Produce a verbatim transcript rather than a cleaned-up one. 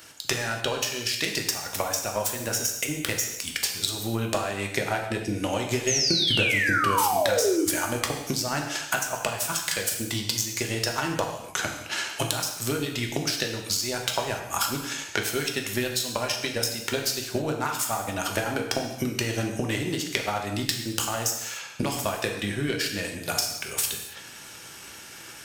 Der Deutsche Städtetag weist darauf hin, dass es Engpässe gibt, sowohl bei geeigneten Neugeräten, überwiegend dürften das Wärmepumpen sein, als auch bei Fachkräften, die diese Geräte einbauen können. Und das würde die Umstellung sehr teuer machen. Befürchtet wird zum Beispiel, dass die plötzlich hohe Nachfrage nach Wärmepumpen, deren ohnehin nicht gerade niedrigen Preis, noch weiter in die Höhe schnellen lassen dürfte.